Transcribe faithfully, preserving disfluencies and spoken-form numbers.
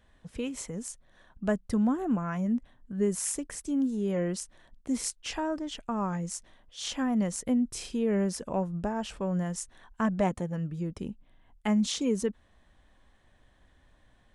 faces, but to my mind, these sixteen years, these childish eyes, shyness and tears of bashfulness are better than beauty, and she is a